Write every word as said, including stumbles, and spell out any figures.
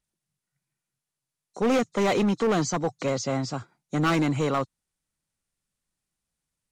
Kuljettaja imi tulen savukkeeseensa ja nainen heilauttaa.